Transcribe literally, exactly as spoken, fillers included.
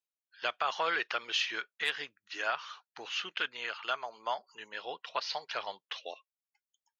La parole est à Monsieur Éric Diard, pour soutenir l'amendement numéro trois cent quarante-trois.